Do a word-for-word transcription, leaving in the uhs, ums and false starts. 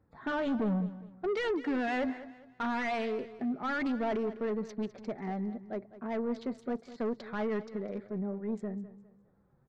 How are you doing? I'm doing good. I am already ready for this week to end. Like, I was just like so tired today for no reason.